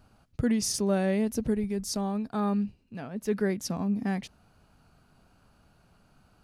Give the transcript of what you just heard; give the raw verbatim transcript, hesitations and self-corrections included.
pretty slay. It's a pretty good song. Um, no, it's a great song, actually.